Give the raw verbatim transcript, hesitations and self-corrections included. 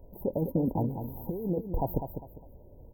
zu essen und einen Tee mit Kaffee.